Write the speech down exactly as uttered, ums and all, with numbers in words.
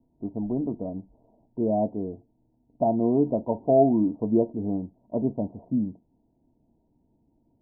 det som Wimbledon, det er, at øh, der er noget, der går forud for virkeligheden, og det er fantasien.